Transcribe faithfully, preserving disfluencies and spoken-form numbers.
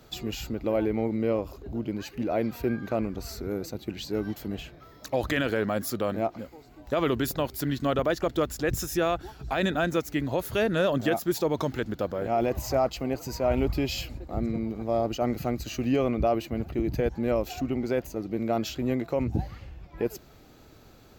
Ich mich mittlerweile immer mehr gut in das Spiel einfinden kann und das äh, ist natürlich sehr gut für mich. Auch generell meinst du dann? Ja. Ja. Ja, weil du bist noch ziemlich neu dabei. Ich glaube, du hattest letztes Jahr einen Einsatz gegen Hoffre, ne? Und jetzt ja. bist du aber komplett mit dabei. Ja, letztes Jahr hatte ich mein erstes Jahr in Lüttich. Ähm, habe ich angefangen zu studieren und da habe ich meine Prioritäten mehr aufs Studium gesetzt. Also bin gar nicht trainieren gekommen. Jetzt